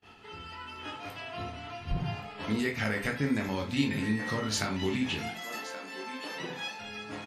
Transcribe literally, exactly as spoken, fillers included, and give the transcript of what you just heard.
این یک حرکت نمادینه، این کار سمبولیکه.